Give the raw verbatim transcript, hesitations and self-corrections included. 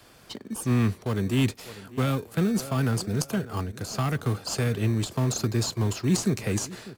Mm, what indeed. Well, Finland's Finance Minister Annika Saarikko said in response to this most recent case